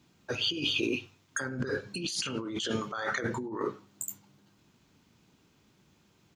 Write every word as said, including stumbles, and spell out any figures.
Ahihe, and the eastern region by a guru.